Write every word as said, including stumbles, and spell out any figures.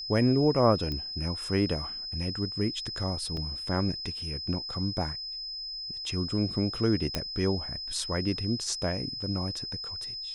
When Lord Arden and Elfrida and Edward reached the castle and found that Dickie had not come back, the children concluded that Bill had persuaded him to stay the night at the cottage.